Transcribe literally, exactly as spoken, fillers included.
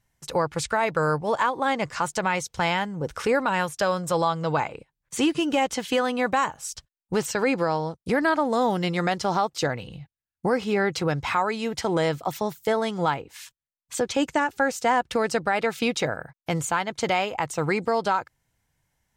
or prescriber will outline a customized plan with clear milestones along the way, so you can get to feeling your best. With Cerebral, you're not alone in your mental health journey. We're here to empower you to live a fulfilling life. So take that first step towards a brighter future and sign up today at Cerebral dot com.